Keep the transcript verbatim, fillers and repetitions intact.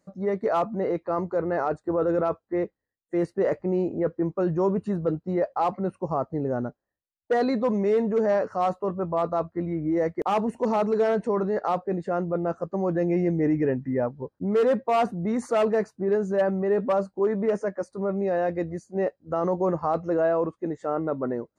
ये है कि आपने एक काम करना है, आज के बाद अगर आपके फेस पे एक्नी या पिंपल जो भी चीज बनती है आपने उसको हाथ नहीं लगाना। पहली तो मेन जो है खास तौर पे बात आपके लिए ये है कि आप उसको हाथ लगाना छोड़ दें, आपके निशान बनना खत्म हो जाएंगे, ये मेरी गारंटी है आपको। मेरे पास बीस साल का एक्सपीरियंस है, मेरे पास कोई भी ऐसा कस्टमर नहीं आया कि जिसने दानों को हाथ लगाया और उसके निशान ना बने हो।